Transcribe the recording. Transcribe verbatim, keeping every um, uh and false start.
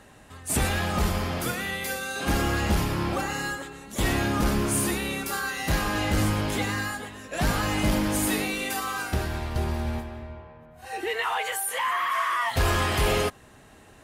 You know I just said